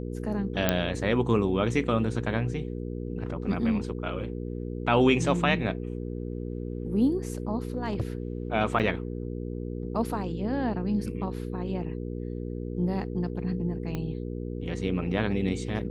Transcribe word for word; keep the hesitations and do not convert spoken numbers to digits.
sekarang? Uh, saya buku luar sih kalau untuk sekarang sih. Nggak tahu kenapa mm-hmm. emang suka we. Tahu Wings of Fire nggak? Wings of Life. Uh, Fire. Oh Fire, Wings mm-hmm. of Fire. Nggak nggak pernah dengar kayaknya. Ya sih emang jarang di Indonesia.